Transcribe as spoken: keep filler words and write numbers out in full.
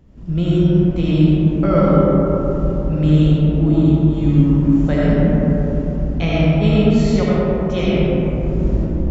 Min Ti Er, Mi Ui Yu Phấn, and Im Siok Tian.